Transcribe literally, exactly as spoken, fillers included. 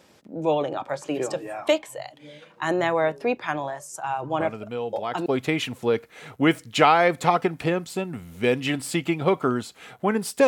rolling up our sleeves Feel, to yeah. fix it. And there were three panelists. Uh, one of the mill blaxploitation um, flick with jive talking pimps and vengeance seeking hookers, when instead